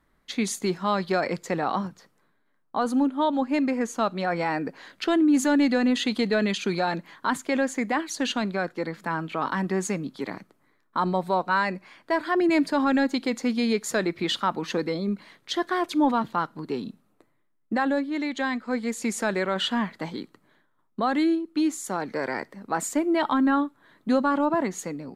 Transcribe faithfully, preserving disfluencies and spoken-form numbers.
چیستی‌ها یا اطلاعات. آزمون‌ها مهم به حساب می‌آیند چون میزان دانشی که دانشجویان از کلاس درسشان یاد گرفتند را اندازه می‌گیرد. اما واقعاً در همین امتحاناتی که طی یک سال پیش قبول شده ایم چقدر موفق بوده ایم؟ دلایل جنگ‌های سی ساله را شرح دهید. ماری بیست سال دارد و سن آنا دو برابر سن او.